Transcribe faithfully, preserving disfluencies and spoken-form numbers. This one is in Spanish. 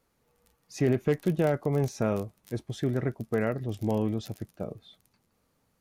Si el efecto ya ha comenzado, es posible recuperar los módulos afectados.